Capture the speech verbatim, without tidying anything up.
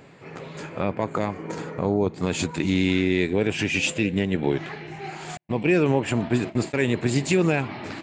пока. Вот, значит, и говорят, что еще четыре дня не будет. Но при этом, в общем, настроение позитивное.